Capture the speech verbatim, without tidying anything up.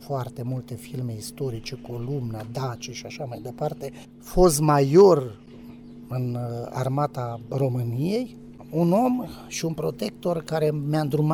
foarte multe filme istorice, Columna, Daci și așa mai departe, fost major în armata României, un om și un protector care mi-a îndrumat